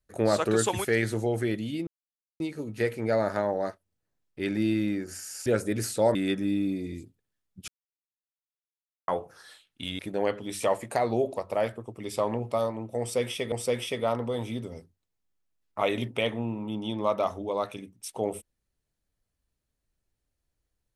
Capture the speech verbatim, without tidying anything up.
Com o Só que eu ator sou que muito. fez o Wolverine e o Jack Gyllenhaal lá. Eles, as deles sobem, ele e que não é policial fica louco atrás porque o policial não tá, não consegue chegar, consegue chegar no bandido, velho. Aí ele pega um menino lá da rua lá que ele desconfia